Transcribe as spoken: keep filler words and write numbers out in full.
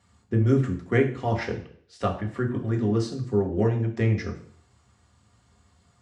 They moved with great caution, stopping frequently to listen for a warning of danger.